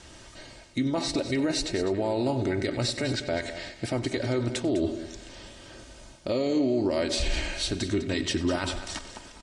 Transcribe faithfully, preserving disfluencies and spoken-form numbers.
You must let me rest here a while longer and get my strength back, if I'm to get home at all." "Oh, all right," said the good-natured rat.